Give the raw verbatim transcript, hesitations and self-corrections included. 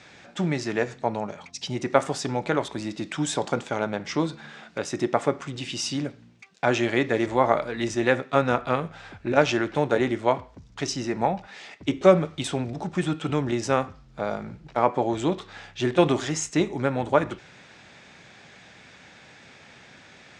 tous mes élèves pendant l'heure. Ce qui n'était pas forcément le cas lorsqu'ils étaient tous en train de faire la même chose. C'était parfois plus difficile à gérer, d'aller voir les élèves un à un. Là, j'ai le temps d'aller les voir précisément. Et comme ils sont beaucoup plus autonomes les uns euh, par rapport aux autres, j'ai le temps de rester au même endroit et de